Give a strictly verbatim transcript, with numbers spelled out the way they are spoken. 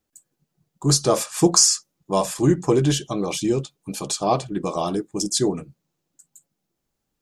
Gustav Fuchs war früh politisch engagiert und vertrat liberale Positionen.